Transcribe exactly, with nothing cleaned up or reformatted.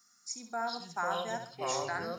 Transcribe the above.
Fahrwerk bestand